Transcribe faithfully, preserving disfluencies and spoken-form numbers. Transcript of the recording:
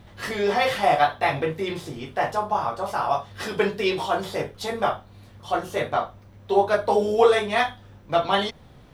คือให้แขกอะแต่งเป็นธีมสีแต่เจ้าบ่าวเจ้าสาวอะคือเป็นธีมคอนเซปต์เช่นแบบคอนเซปต์แบบตัวการ์ตูนอะไรเงี้ยแบบมาริ